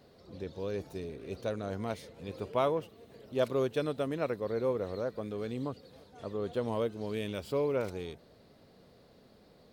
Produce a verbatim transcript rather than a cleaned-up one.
de poder este, estar una vez más en estos pagos y aprovechando también a recorrer obras, ¿verdad? Cuando venimos aprovechamos a ver cómo vienen las obras de